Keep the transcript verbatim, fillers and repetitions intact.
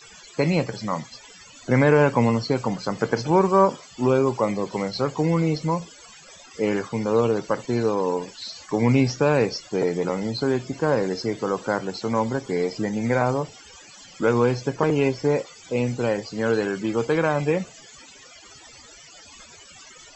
tenía tres nombres. Primero era conocido como San Petersburgo, luego cuando comenzó el comunismo, el fundador del partido comunista este, de la Unión Soviética decide colocarle su nombre, que es Leningrado. Luego este fallece, entra el señor del bigote grande,